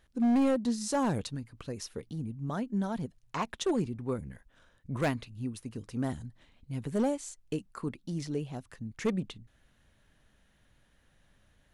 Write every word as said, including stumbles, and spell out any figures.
The mere desire to make a place for Enid might not have actuated Werner, granting he was the guilty man. Nevertheless, it could easily have contributed.